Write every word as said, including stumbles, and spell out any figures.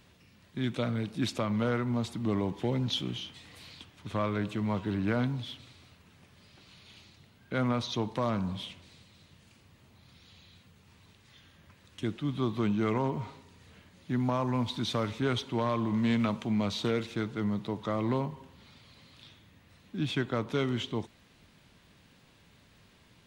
Ήταν εκεί στα μέρη μας, στην Πελοπόννησος, που θα λέει και ο Μακρυγιάννης, ένας Τσοπάνης. Και τούτο τον καιρό, ή μάλλον στις αρχές του άλλου μήνα που μας έρχεται με το καλό, είχε κατέβει στο